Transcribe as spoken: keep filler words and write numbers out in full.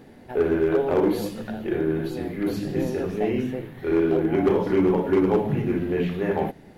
Euh, a aussi, euh, s'est vu aussi décerner euh, le, grand, le, grand, le Grand Prix de l'imaginaire en